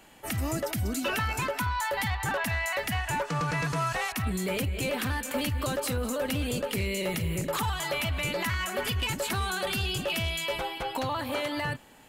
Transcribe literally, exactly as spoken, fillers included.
लेके हाथी कचोरी के खोले ब्लाउज के छोरी के कहेला